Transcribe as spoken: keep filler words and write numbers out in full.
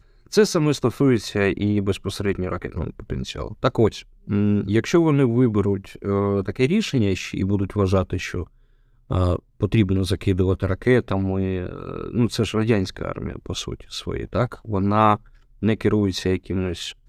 Це саме стосується і безпосередньо ракетного потенціалу. Так ось, якщо вони виберуть е, таке рішення і будуть вважати, що е, потрібно закидувати ракетами, е, ну це ж радянська армія, по суті, своєї, так? Вона не керується якимось